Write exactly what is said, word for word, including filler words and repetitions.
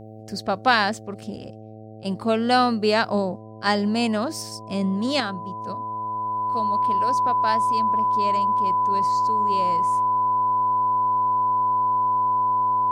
tus papás, porque en Colombia, o al menos en mi ámbito, como que los papás siempre quieren que tú estudies